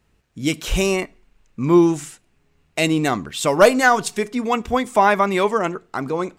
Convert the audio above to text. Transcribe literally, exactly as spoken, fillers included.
you can't move any number. So right now it's fifty-one point five on the over-under. I'm going